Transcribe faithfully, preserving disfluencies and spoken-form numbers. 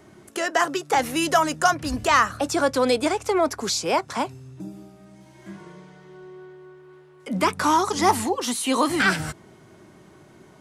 Que Barbie t'a vu dans le camping-car. Es-tu retourné directement te coucher après? D'accord, j'avoue, je suis revenue. Ah.